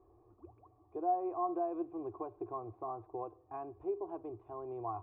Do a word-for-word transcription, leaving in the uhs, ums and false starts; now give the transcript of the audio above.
G'day, I'm David from the Questacon Science Squad, and people have been telling me my